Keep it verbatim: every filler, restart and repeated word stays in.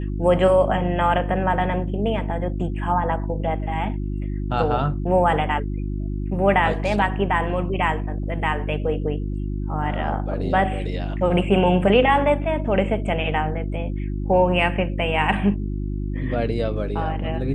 वो जो नवरत्न वाला नमकीन नहीं आता, जो तीखा वाला खूब रहता है, हाँ तो हाँ। वो वाला डालते हैं, वो डालते हैं। अच्छा। बाकी दाल मोठ भी डाल सकते डालते हैं कोई कोई। और हाँ, अ, बढ़िया बस बढ़िया। थोड़ी सी मूंगफली डाल देते हैं, थोड़े से चने डाल देते हैं, हो गया फिर तैयार। बढ़िया बढ़िया, और मतलब